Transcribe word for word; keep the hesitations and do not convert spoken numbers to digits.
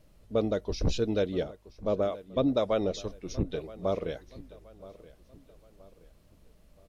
Bandako zuzendaria, bada banda bana sortu zuten barreak.